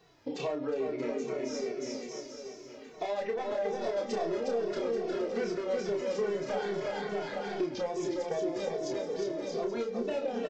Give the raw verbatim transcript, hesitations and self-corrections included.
Tirade. Alright, give one back, give one back, time. You're all visible, visible, visible, into our six bodies. And we have never